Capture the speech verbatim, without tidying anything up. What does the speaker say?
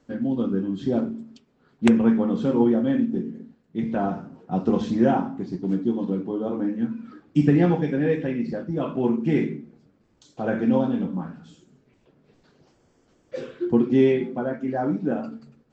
en el mundo en denunciar y en reconocer, obviamente, esta atrocidad que se cometió contra el pueblo armenio, y teníamos que tener esta iniciativa. ¿Por qué? Para que no ganen los malos. Porque para que la vida